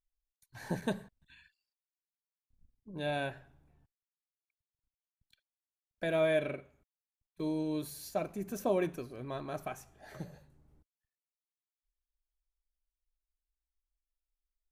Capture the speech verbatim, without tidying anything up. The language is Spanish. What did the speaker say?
Ya. Pero a ver, tus artistas favoritos, es más, más fácil.